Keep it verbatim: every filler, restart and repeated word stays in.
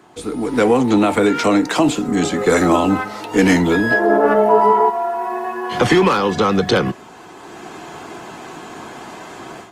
There wasn't enough electronic concert music going on in England. A few miles down the Thames.